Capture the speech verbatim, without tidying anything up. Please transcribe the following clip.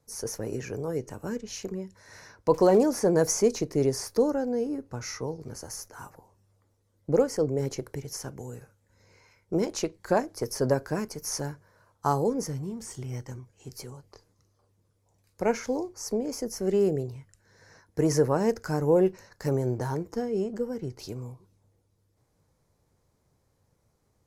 со своей женой и товарищами, поклонился на все четыре стороны и пошел на заставу. Бросил мячик перед собою. Мячик катится да катится, а он за ним следом идет. Прошло с месяц времени. Призывает король коменданта и говорит ему: